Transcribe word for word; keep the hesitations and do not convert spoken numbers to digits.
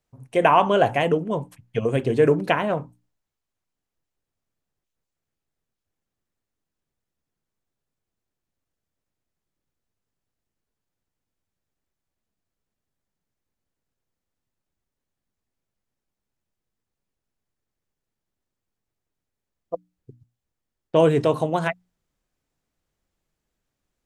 Cái đó mới là cái đúng không, chữa phải chữa cho đúng cái không. Tôi thì tôi không có thấy.